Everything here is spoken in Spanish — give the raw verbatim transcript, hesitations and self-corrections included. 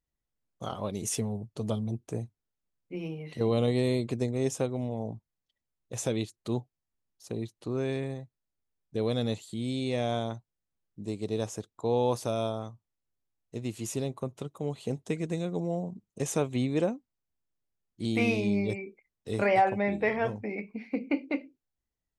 Ah, buenísimo, totalmente. Sí, Qué bueno sí. que, que tengáis esa como, esa virtud, esa virtud de, de buena energía, de querer hacer cosas. Es difícil encontrar como gente que tenga como esa vibra y es, Sí, es- es realmente es complicado. así.